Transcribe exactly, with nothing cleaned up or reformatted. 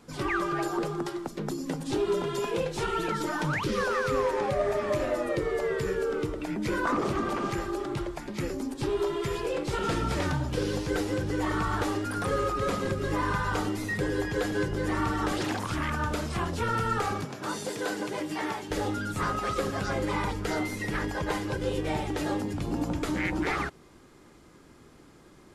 Letto, canto bello di letto.